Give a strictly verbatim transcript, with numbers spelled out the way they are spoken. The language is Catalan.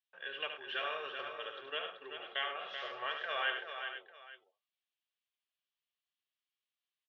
És la pujada de temperatura provocada per manca d'aigua.